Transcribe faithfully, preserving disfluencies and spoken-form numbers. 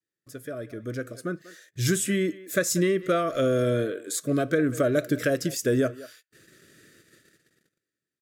à faire avec BoJack Horseman. Je suis fasciné par euh, ce qu'on appelle enfin, l'acte créatif, c'est-à-dire